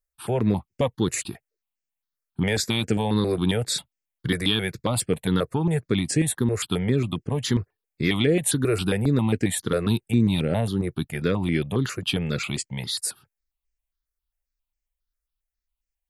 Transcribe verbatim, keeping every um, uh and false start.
форму по почте. Вместо этого он улыбнется, предъявит паспорт и напомнит полицейскому, что, между прочим, является гражданином этой страны и ни разу не покидал ее дольше, чем на шесть месяцев.